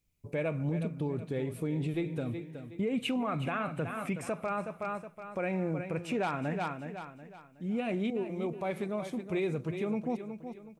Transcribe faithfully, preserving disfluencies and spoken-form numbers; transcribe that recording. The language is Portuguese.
o pé era muito torto, e aí foi endireitando. E aí tinha uma data fixa para tirar, né? E aí o meu pai fez uma surpresa, porque eu não conseguia.